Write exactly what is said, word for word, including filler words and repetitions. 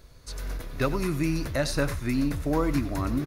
W V S F V four eighty-one